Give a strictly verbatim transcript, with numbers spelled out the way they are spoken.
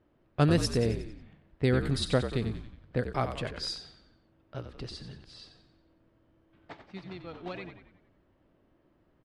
On this day, they were constructing their objects of dissonance. Excuse me, but what in...